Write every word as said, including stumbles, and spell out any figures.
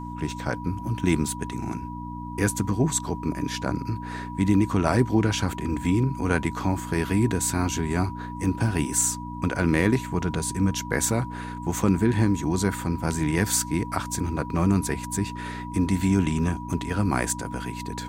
Möglichkeiten und Lebensbedingungen. Erste Berufsgruppen entstanden, wie die Nikolaibruderschaft in Wien oder die Confrérie de Saint-Julien in Paris. Und allmählich wurde das Image besser, wovon Wilhelm Joseph von Wassiljewski achtzehnhundertneunundsechzig in Die Violine und ihre Meister berichtet.